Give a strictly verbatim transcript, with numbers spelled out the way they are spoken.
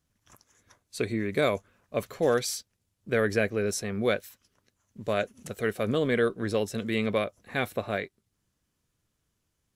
So here you go. Of course, they're exactly the same width, but the thirty-five millimeter results in it being about half the height.